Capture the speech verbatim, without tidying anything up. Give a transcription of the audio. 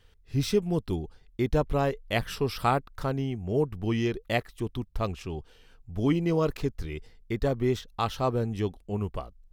হিসেবমত এটা প্রায় একশো ষাট খানি মোট বইয়ের এক চতুর্থাংশ। বই নেওয়ার ক্ষেত্রে এটা বেশ আশাব্যঞ্জক অনুপাত